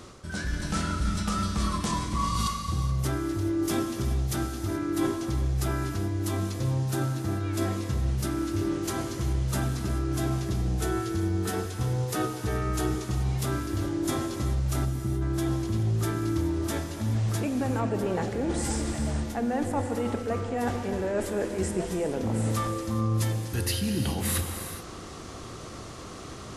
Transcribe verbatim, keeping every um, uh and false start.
Ik ben Adelina Kunst en mijn favoriete plekje in Leuven is de Gelenhof. Het Gelenhof.